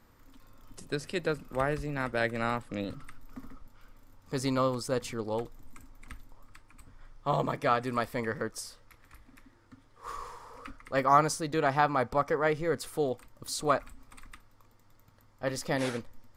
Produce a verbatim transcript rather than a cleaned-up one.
This kid doesn't. Why is he not backing off me? Because he knows that you're low. Oh my god, dude, my finger hurts. Like, honestly, dude, I have my bucket right here. It's full of sweat. I just can't even.